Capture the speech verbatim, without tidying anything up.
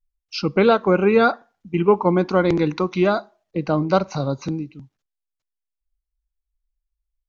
Sopelako herria, Bilboko metroaren geltokia eta hondartza batzen ditu.